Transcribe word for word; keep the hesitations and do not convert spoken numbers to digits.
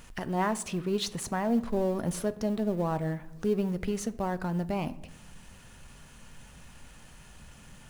At last he reached the Smiling Pool and slipped into the water, leaving the piece of bark on the bank.